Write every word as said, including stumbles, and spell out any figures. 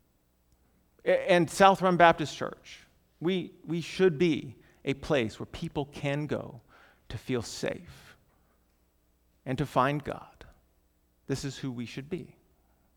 And South Run Baptist Church, we, we should be a place where people can go to feel safe and to find God. This is who we should be.